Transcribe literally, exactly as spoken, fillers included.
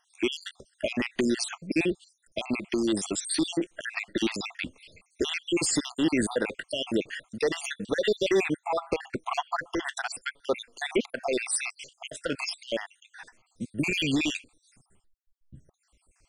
is N A T is B, N A T is C, N A T is D. A B C D is a rectangle. There is a very, very important property with respect to rectangle that I will say after this point. B E